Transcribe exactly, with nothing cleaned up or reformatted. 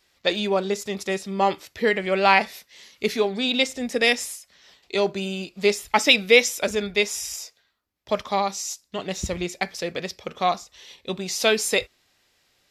that you are listening to this month, period of your life. If you're re-listening to this, it'll be this, I say this as in this podcast, not necessarily this episode, but this podcast, it'll be so sick.